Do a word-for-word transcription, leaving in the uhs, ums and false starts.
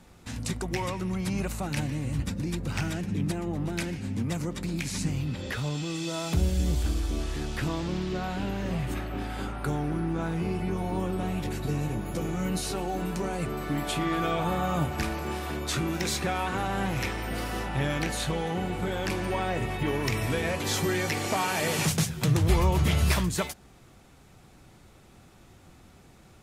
Take the world and redefine it. Leave behind your narrow mind. You'll never be the same. Come alive, come alive. Go and light your light. Let it burn so bright. Reaching up to the sky, and it's open wide. You're electrified, and the world becomes a